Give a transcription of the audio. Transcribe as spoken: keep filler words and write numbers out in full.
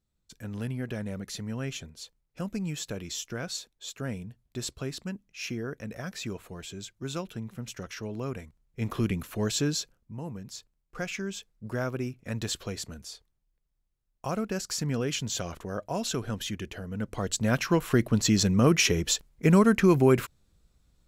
and linear dynamic simulations, helping you study stress, strain, displacement, shear, and axial forces resulting from structural loading, including forces, moments, pressures, gravity, and displacements. Autodesk simulation software also helps you determine a part's natural frequencies and mode shapes in order to avoid